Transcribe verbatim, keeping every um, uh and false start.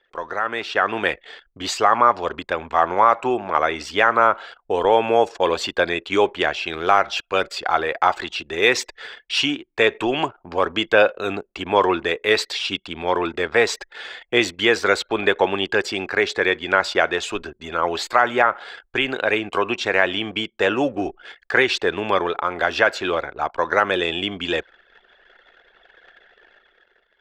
programe și anume bislama vorbită în Vanuatu, malaiziana, oromo folosită în Etiopia și în largi părți ale Africii de Est și tetum vorbită în Timorul de Est și Timorul de Vest. S B S răspunde comunității în creștere din Asia de Sud din Australia prin reintroducerea limbii Telugu. Crește numărul angajaților la programele în limbile